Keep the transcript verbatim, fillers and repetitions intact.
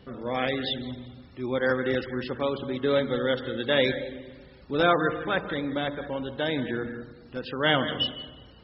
rise and do whatever it is we're supposed to be doing for the rest of the day without reflecting back upon the danger that surrounds us.